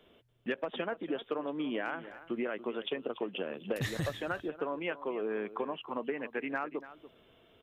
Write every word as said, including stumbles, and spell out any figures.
Gli appassionati di astronomia, tu dirai cosa c'entra col jazz? Beh, gli appassionati di astronomia co- eh, conoscono bene per Rinaldo